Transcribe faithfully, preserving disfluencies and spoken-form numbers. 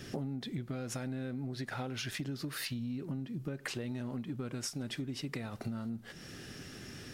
und über seine musikalische Philosophie und über Klänge und über das natürliche Gärtnern.